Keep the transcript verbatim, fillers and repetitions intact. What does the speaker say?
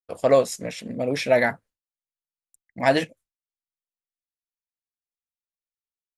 خلاص مش ملوش رجعة. ما حدش